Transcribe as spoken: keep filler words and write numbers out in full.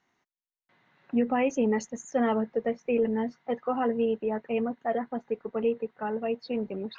Juba esimestest sõnavõttudest ilmnes, et kohalviibijad ei mõtle rahvastikupoliitika all vaid sündimust.